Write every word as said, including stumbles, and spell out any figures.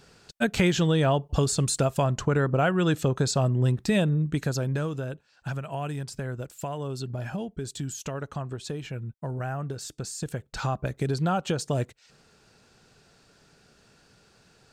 Occasionally I'll post some stuff on Twitter, but I really focus on LinkedIn because I know that I have an audience there that follows, and my hope is to start a conversation around a specific topic. It is not just like,